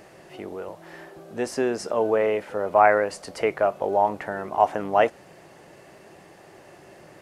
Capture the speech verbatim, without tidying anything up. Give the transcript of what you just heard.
if you will. This is a way for a virus to take up a long-term, often life